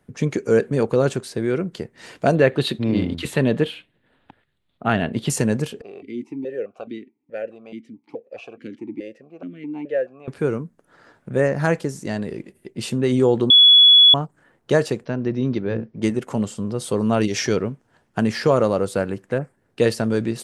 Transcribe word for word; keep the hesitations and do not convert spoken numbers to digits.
Çünkü öğretmeyi o kadar çok seviyorum ki. Ben de yaklaşık e, iki Hmm. senedir, aynen iki senedir e, eğitim veriyorum. Tabii verdiğim eğitim çok aşırı kaliteli bir eğitim değil ama elimden geldiğini yapıyorum. Ve herkes yani işimde iyi olduğumu ama gerçekten dediğin gibi gelir konusunda sorunlar yaşıyorum. Hani şu aralar özellikle gerçekten böyle bir